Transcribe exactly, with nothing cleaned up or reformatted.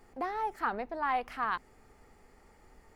ได้ค่ะไม่เป็นไรค่ะ